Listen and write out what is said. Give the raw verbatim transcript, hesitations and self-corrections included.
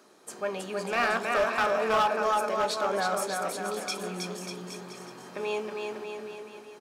When they use math, they'll have a lot of dimensional analysis that you need to use. I mean, I mean, I mean, I mean.